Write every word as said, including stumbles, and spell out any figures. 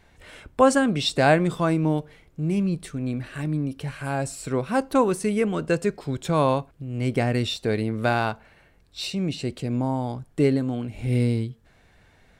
بازم بیشتر میخواییم و نمیتونیم همینی که هست رو حتی واسه یه مدت کوتاه نگرش داریم و چی میشه که ما دلمون هی